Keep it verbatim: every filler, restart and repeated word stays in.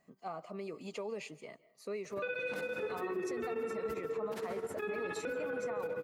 啊、呃，他们有一周的时间，所以说，啊、呃，现在目前为止，他们还没有确定一下我们